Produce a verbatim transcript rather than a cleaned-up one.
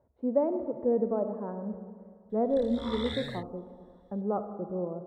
She then took Gerda by the hand, led her into the little cottage, and locked the door.